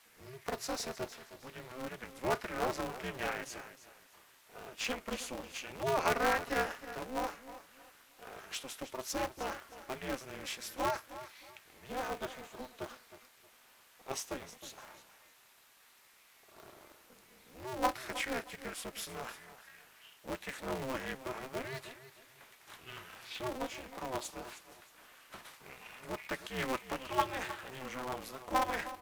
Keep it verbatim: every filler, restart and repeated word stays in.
Процесс этот, будем говорить, в два-три раза удлиняется. Чем присутствие? Ну, а гарантия того, что стопроцентно полезные вещества в ягодах и фруктах остаются. Ну вот, хочу я теперь, собственно, о технологии поговорить. Все очень просто. Вот такие вот патроны, они уже вам знакомы.